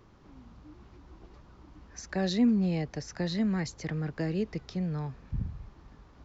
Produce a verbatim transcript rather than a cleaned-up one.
скажи мне это скажи мастер и маргарита кино